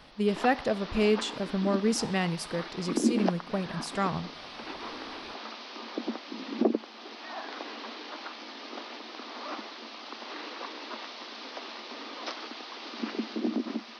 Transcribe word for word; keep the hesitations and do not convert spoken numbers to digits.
The effect of a page of her more recent manuscript is exceedingly quaint and strong.